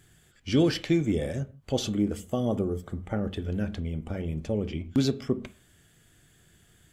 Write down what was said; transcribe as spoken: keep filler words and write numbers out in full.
Georges Cuvier, possibly the father of comparative anatomy and paleontology, was a pro